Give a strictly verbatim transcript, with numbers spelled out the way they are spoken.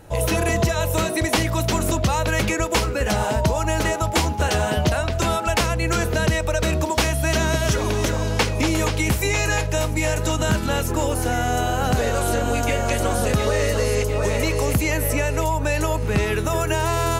Ese rechazo hacia mis hijos por su padre que no volverá, con el dedo apuntarán, tanto hablarán y no estaré para ver cómo crecerán. Y yo quisiera cambiar todas las cosas, pero sé muy bien que no se puede, pues mi conciencia no me lo perdona.